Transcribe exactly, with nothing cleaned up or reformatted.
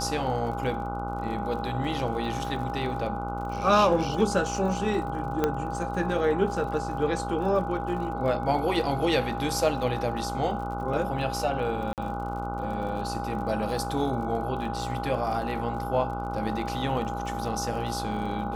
C'est en club. Et boîte de nuit, j'envoyais juste les bouteilles aux tables. Ah, en gros, ça a changé de, de, d'une certaine heure à une autre, ça a passé de restaurant à boîte de nuit. Ouais, bah en gros, y, en gros, il y avait deux salles dans l'établissement. Ouais. La première salle, euh, euh, c'était bah, le resto où en gros de dix-huit heures à aller vingt-trois, t'avais des clients et du coup tu faisais un service euh,